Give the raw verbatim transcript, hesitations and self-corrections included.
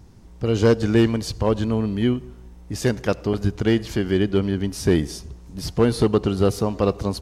Projeto de Lei Municipal de número mil cento e quatorze, de três de fevereiro de dois mil e vinte e seis. Dispõe sobre autorização para transporte